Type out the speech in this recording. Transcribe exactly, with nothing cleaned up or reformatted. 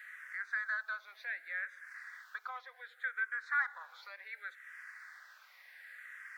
You say that doesn't say yes? Because it was to the disciples that he was